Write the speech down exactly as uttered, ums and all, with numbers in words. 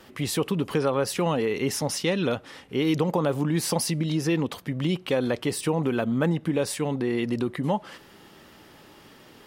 puis surtout de préservation est essentielle. Et donc on a voulu sensibiliser notre public à la question de la manipulation des, des documents.